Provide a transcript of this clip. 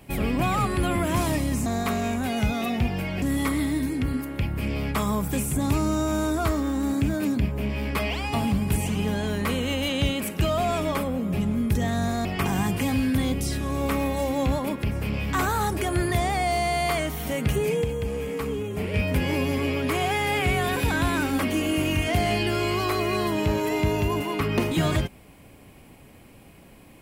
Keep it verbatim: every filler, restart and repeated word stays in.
for on the rise of the sun until it's going down. Agamneto, Agamnefegi.